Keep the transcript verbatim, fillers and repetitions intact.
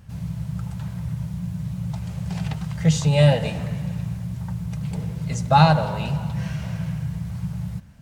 Christianity is bodily